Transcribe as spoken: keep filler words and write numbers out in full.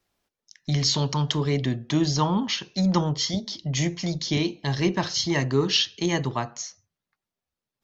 Ils sont entourés de deux anches identiques dupliquées réparties à gauche et à droite.